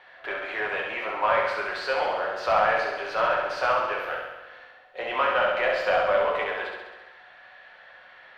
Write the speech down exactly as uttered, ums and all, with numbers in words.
To hear that even mics that are similar in size and design sound different. And you might not guess that by looking at this